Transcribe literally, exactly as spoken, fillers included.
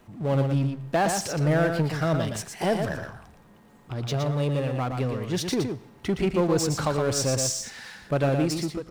one of the best American comics ever by John Layman and Rob Guillory. Just two. Two people with some color assists. But uh, these two put